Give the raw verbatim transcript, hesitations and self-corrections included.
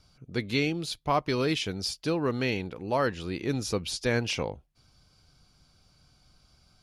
the game's population still remained largely insubstantial.